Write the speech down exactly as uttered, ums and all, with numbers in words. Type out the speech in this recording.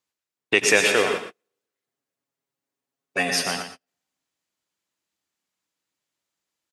que, que você achou? Tenso, né?